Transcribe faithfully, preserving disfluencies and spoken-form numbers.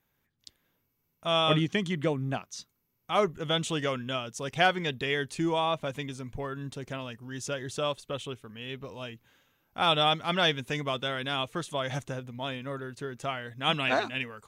Uh, or do you think you'd go nuts? I would eventually go nuts. Like having a day or two off, I think is important to kind of like reset yourself, especially for me. But like, I don't know. I'm I'm not even thinking about that right now. First of all, you have to have the money in order to retire. Now I'm not even anywhere